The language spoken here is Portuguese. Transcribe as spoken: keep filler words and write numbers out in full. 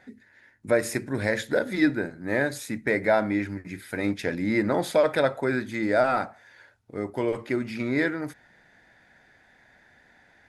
vai ser para o resto da vida, né? Se pegar mesmo de frente ali, não só aquela coisa de, ah, eu coloquei o dinheiro,